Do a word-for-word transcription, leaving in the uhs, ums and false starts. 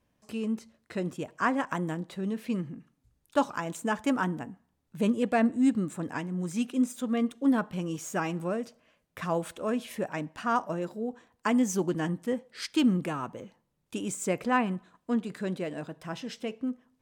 Ausgehend könnt ihr alle anderen Töne finden. Doch eins nach dem anderen. Wenn ihr beim Üben von einem Musikinstrument unabhängig sein wollt, kauft euch für ein paar Euro eine sogenannte Stimmgabel. Die ist sehr klein und die könnt ihr in eure Tasche stecken